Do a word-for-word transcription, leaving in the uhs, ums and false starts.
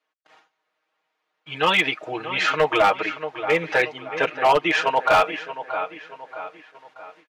I nodi dei culmi sono glabri, mentre gli internodi sono cavi.